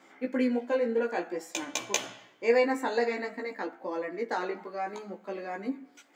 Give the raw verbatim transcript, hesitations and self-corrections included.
ఇప్పుడు ఈ ముక్కలు ఇందులో కలిపేస్తున్నాను. ఏవైనా చల్లగైనాకనే కలుపుకోవాలండి, తాలింపు కానీ ముక్కలు కానీ